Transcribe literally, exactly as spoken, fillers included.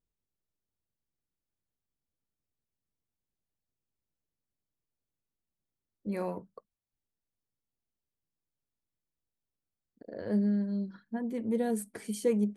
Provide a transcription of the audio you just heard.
Yok. Ee, hadi biraz kışa git.